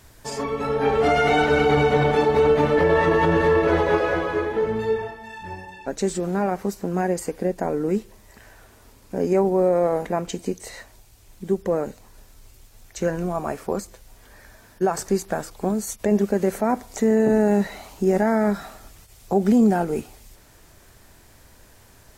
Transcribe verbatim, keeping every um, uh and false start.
Acest jurnal a fost un mare secret al lui. Eu l-am citit după ce el nu a mai fost. L-a scris pe ascuns, pentru că, de fapt, era oglinda lui.